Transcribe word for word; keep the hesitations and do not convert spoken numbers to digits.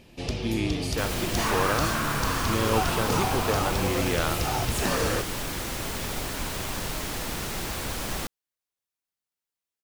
σε αυτή τη χώρα με οποιαδήποτε αναπηρία